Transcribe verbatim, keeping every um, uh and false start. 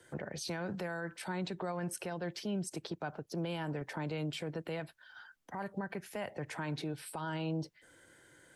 founders. You know, they're trying to grow and scale their teams to keep up with demand. They're trying to ensure that they have product market fit. They're trying to find